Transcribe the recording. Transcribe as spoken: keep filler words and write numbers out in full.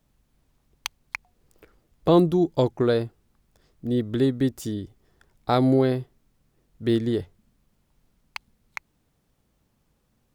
Pandu okle ni blebeti amway belie.